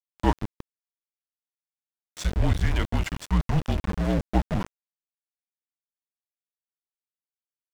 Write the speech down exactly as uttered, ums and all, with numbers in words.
Седьмой день огончик свой труд он пребывал в покое.